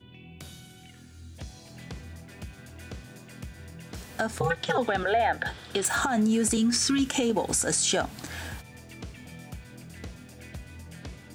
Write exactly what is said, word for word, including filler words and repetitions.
A four kilogram lamp is hung using three cables as shown.